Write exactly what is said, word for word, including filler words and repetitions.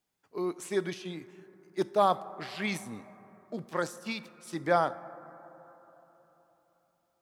Следующий этап жизни – упростить себя.